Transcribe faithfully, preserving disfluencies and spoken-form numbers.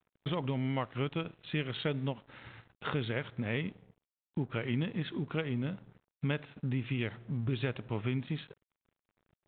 Dat is ook door Mark Rutte zeer recent nog gezegd. Nee, Oekraïne is Oekraïne met die vier bezette provincies.